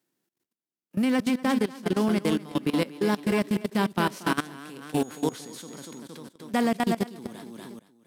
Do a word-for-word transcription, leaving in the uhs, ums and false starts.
Nella città del salone del mobile la creatività passa anche, o forse soprattutto, dall'architettura.